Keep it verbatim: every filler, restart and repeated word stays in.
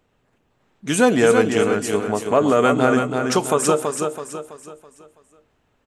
Güzel ya bence öğrenci okumak. Vallahi ben hani çok fazla